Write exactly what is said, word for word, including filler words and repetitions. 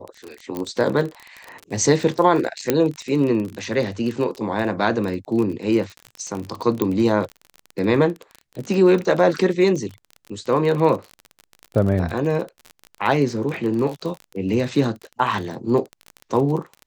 في في المستقبل، أسافر طبعًا خلّينا متفقين إن البشرية هتيجي في نقطة معيّنة بعد ما يكون هي في أحسن تقدُّم ليها تمامًا، هتيجي ويبدأ بقى الcurve ينزل، مستواهم ينهار. تمام. فأنا عايز أروح للنقطة اللي هي فيها ت أعلى نقطة تطوُّر